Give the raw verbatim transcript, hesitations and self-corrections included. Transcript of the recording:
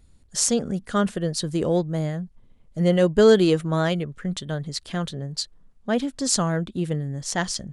The saintly confidence of the old man, and the nobility of mind imprinted on his countenance, might have disarmed even an assassin.